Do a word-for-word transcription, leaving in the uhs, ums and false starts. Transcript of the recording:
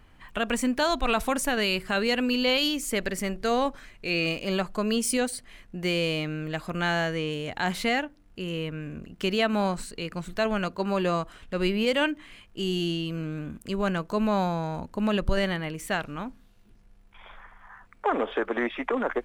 Representado por la fuerza de Javier Milei, se presentó eh, en los comicios de la jornada de ayer. Eh, queríamos eh, consultar, bueno, cómo lo, lo vivieron y, y bueno, cómo, cómo lo pueden analizar, ¿no? Bueno, se plebiscitó una,